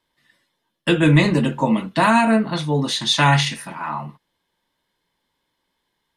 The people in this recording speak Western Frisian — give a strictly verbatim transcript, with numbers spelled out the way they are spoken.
It binne minder de kommentaren as wol de sensaasjeferhalen.